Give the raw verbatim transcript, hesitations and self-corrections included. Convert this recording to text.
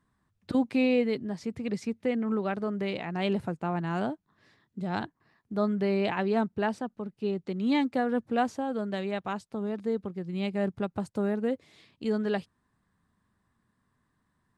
Tú que de- naciste y creciste en un lugar donde a nadie le faltaba nada, ¿ya? Donde habían plazas porque tenían que haber plazas, donde había pasto verde porque tenía que haber pla- pasto verde, y donde la